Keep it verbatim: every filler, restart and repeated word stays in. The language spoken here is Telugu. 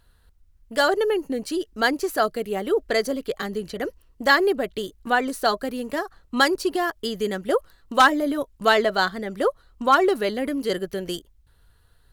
గవర్నమెంట్ నుంచి మంచి సౌకర్యాలు ప్రజలకి అందించడం, దాన్ని బట్టి వాళ్ళు సౌకర్యంగా మంచిగా ఈ దినంలో వాళ్ళలో వాళ్ళ వాహనంలో వాళ్ళు వెళ్ళడం జరుగుతుంది.